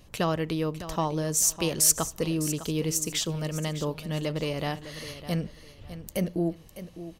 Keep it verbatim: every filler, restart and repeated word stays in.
klarer de å betale spelskatter i olika jurisdiktioner men ändå kunna leverera en, en, en, en